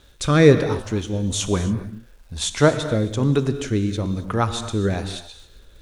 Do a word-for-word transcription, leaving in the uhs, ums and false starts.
tired after his long swim, and stretched out under the trees on the grass to rest.